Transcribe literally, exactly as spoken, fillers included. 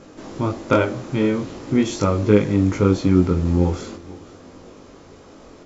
What type eh which subject interest you the most